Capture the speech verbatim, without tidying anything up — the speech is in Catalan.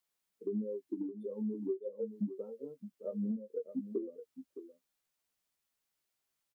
Primer utilitzar una idea unificada amb una recàpsula articular.